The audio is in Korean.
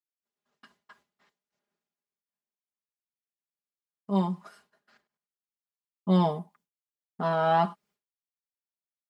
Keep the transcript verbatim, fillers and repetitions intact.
어. 어. 아.